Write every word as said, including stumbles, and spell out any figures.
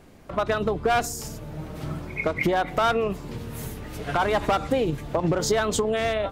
Dapatkan tugas kegiatan karya bakti pembersihan sungai